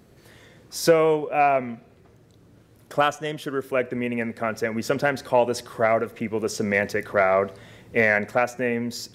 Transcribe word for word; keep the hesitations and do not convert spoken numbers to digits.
So um, class name should reflect the meaning and the content. We sometimes call this crowd of people the semantic crowd, and class names